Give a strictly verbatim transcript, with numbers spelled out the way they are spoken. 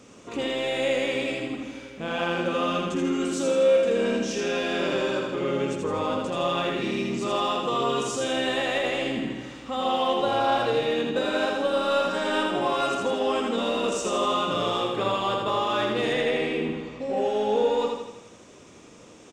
came, and unto certain shepherds brought tidings of the same, how that in Bethlehem was born the Son of God by name. Oh,